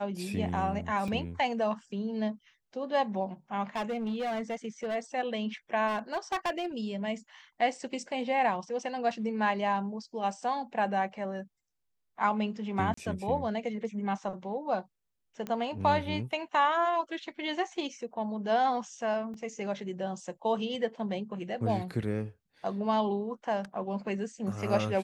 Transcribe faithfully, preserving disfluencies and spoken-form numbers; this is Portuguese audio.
dia, ale- Sim, sim. aumenta a endorfina, tudo é bom. A academia é um exercício excelente para, não só academia, mas exercício físico em geral. Se você não gosta de malhar musculação para dar aquele aumento de Sim, massa sim, sim. boa, né, que a gente precisa de massa boa, você também pode Uhum. tentar outros tipos de exercício, como dança, não sei se você gosta de dança, corrida também, corrida é Pode bom. crer. Alguma luta, alguma coisa assim. Você gosta Ah, de